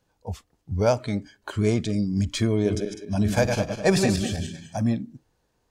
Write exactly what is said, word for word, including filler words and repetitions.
of working, creating materials, manufacturing, everything is changing. I mean,